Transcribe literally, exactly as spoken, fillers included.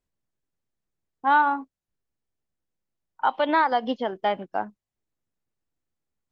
हाँ, अपना अलग ही चलता है इनका।